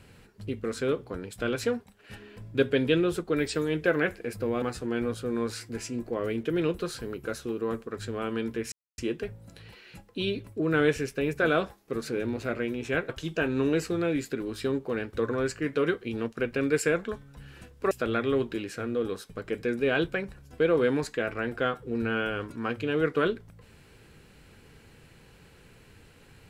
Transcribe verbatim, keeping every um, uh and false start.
y procedo con la instalación. Dependiendo de su conexión a internet, esto va más o menos unos de cinco a veinte minutos. En mi caso duró aproximadamente siete. Y una vez está instalado, procedemos a reiniciar. Akita no es una distribución con entorno de escritorio y no pretende serlo. Para instalarlo utilizando los paquetes de Alpine, pero vemos que arranca una máquina virtual.